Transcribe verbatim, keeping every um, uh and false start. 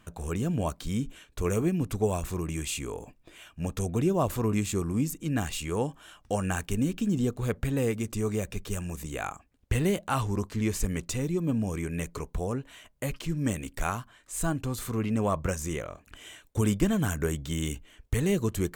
kũhoria mwaki tũrĩa wĩ mũtugo wa bũrũri ũcio. Mũtongoria wa bũrũri ũcio Luiz Inacio onake nĩ ekinyirie kũhe Pele gĩtĩo gĩake kĩa mũthia. Pele ahurũkirio Cementerio Memorial Necropole Ecumenica Santos bũrũri-inĩ wa Brazil. Kũringana na andũ aingĩ, Pele gũtuĩka